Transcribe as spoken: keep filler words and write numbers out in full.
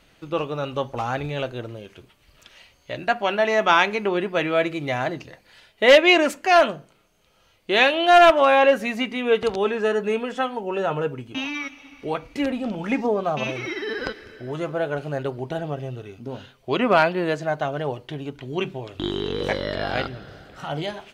ഇത് തുറക്കുന്ന എന്തോ പ്ലാനിങ്ങുകളൊക്കെ ഇടുന്ന കേട്ടു. എൻ്റെ പൊന്നളിയ ബാങ്കിൻ്റെ ഒരു പരിപാടിക്ക് ഞാനില്ല. ഹെവി റിസ്ക്കാണ്. എങ്ങനെ പോയാലും സി സി ടി വി വെച്ച് പോലീസുകാർ നിമിഷങ്ങൾക്കുള്ളിൽ നമ്മളെ പിടിക്കും. ഒറ്റയടിക്ക് മുള്ളി പോകുന്നതാണ് പറയുന്നത്. പൂജപ്പുര കിടക്കുന്ന എൻ്റെ കൂട്ടുകാരൻ പറഞ്ഞെന്ന് അറിയും, ഒരു ബാങ്ക് കേസിനകത്ത് അവനെ ഒറ്റയടിക്ക് തൂറിപ്പോയത്. അറിയാ